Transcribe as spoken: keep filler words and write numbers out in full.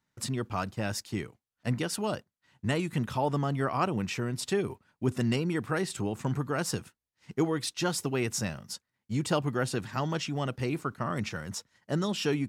It's in your podcast queue. And guess what? Now you can call them on your auto insurance too with the Name Your Price tool from Progressive. It works just the way it sounds. You tell Progressive how much you want to pay for car insurance, and they'll show you